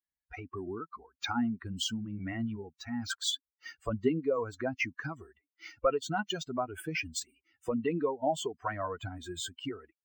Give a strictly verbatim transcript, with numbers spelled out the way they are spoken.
paperwork, or time-consuming manual tasks, Fundingo has got you covered. But it's not just about efficiency. Fundingo also prioritizes security.